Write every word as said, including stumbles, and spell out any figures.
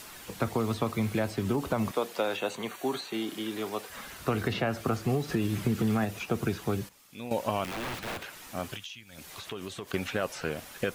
такой высокой инфляции. Вдруг там кто-то сейчас не в курсе или вот только сейчас проснулся и не понимает, что происходит. Ну, а, на мой взгляд, причины столь высокой инфляции – это